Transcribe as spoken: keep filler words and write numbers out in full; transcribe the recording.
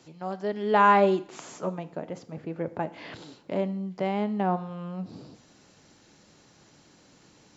Northern Lights. Oh my god, that's my favourite part. And then um